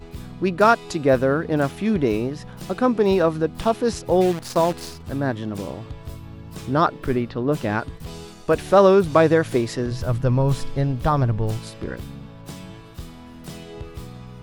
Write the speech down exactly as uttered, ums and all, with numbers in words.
We got together in a few days a company of the toughest old salts imaginable. Not pretty to look at, but fellows by their faces of the most indomitable spirit.